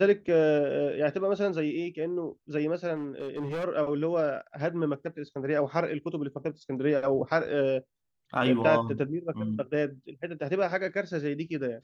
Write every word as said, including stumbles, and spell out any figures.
ذلك آه، يعني تبقى مثلا زي ايه، كانه زي مثلا آه، انهيار او اللي هو هدم مكتبه الاسكندريه، او حرق الكتب اللي في مكتبه الاسكندريه، او حرق آه، ايوه بتاعه اه. تدمير مكتبه مم. بغداد. الحته هتبقى حاجه كارثه زي دي كده يعني.